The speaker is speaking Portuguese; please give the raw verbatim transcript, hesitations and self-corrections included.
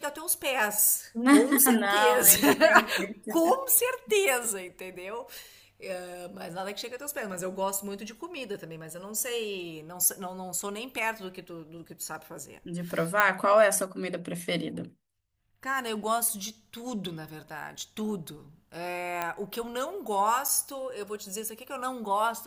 aos teus pés, com certeza, não, com certeza, entendeu? Uh, mas nada que chegue aos teus pés, mas eu gosto muito de comida também, mas eu não sei, não, não, não sou nem perto do que, tu, do que tu sabe fazer. De provar? Qual é a sua comida preferida? Cara, eu gosto de tudo, na verdade, tudo. É, o que eu não gosto, eu vou te dizer isso aqui que eu não gosto,